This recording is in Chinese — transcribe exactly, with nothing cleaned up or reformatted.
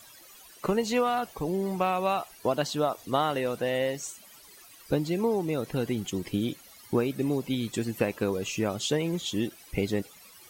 こんにちは、こんばんは，私はマリオです。本节目没有特定主题，唯一的目的就是在各位需要声音时陪着你。